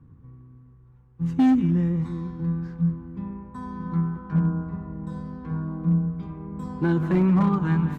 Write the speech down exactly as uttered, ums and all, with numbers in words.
feelings, nothing more than